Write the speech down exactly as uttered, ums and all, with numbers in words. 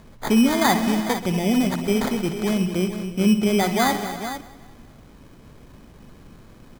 Señala a Tirsa como una especie de puente entre la guardia